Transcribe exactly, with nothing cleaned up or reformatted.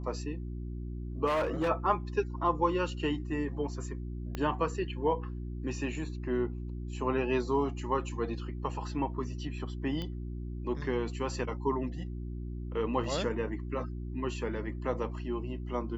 passé. Bah, il y a un peut-être un voyage qui a été bon, ça s'est bien passé, tu vois, mais c'est juste que sur les réseaux, tu vois, tu vois des trucs pas forcément positifs sur ce pays. Donc, Hmm. euh, tu vois, c'est la Colombie. Euh, moi, j'y suis Ouais. allé avec plein, moi, je suis allé avec plein d'a priori, plein de